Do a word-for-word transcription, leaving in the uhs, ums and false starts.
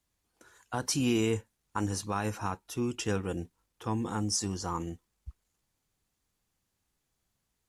Attier and his wife had two children, Tom and Suzanne.